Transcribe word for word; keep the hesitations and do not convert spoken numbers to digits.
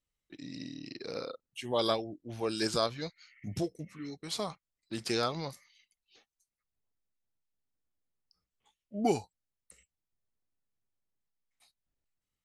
Et, euh, tu vois là où, où volent les avions, beaucoup plus haut que ça, littéralement. Bon,